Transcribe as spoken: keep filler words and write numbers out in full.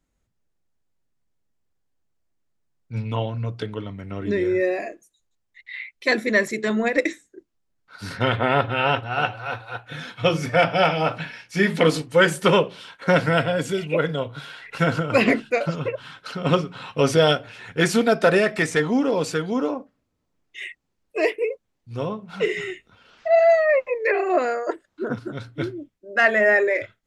No, no tengo la menor No idea. digas que al final sí te mueres. O sea, sí, por supuesto. Ese es bueno. Exacto. O, o sea, es una tarea que seguro o seguro, ¿no? No. Dale, dale.